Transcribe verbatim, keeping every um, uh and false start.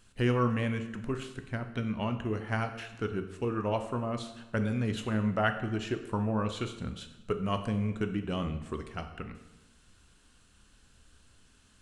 Taylor managed to push the captain onto a hatch that had floated off from us, and then they swam back to the ship for more assistance, but nothing could be done for the captain.